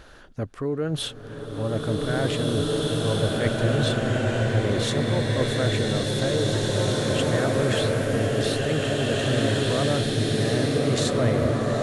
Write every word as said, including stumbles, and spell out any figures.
the prudence or the compassion of the victims, and a simple profession of faith established the distinction between a brother and a slave.